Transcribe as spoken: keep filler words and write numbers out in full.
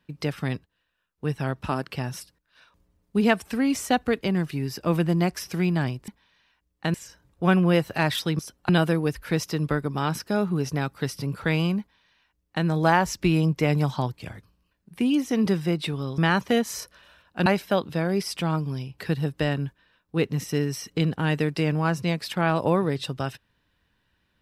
different with our podcast. We have three separate interviews over the next three nights, and one with Ashley, another with Kristen Bergamasco, who is now Kristen Crane, and the last being Daniel Halkyard. These individuals, Mathis, and I felt very strongly could have been witnesses in either Dan Wozniak's trial or Rachel Buff.